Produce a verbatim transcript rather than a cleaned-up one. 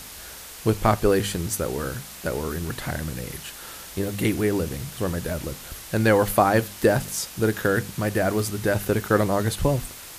with populations that were that were in retirement age. You know, Gateway Living is where my dad lived. And there were five deaths that occurred. My dad was the death that occurred on August twelfth.